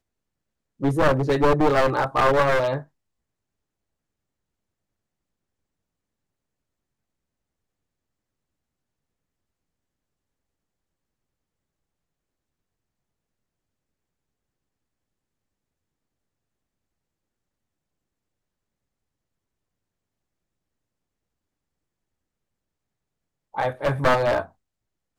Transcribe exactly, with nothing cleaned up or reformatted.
Bisa, bisa jadi line up awal ya. A F F bang ya.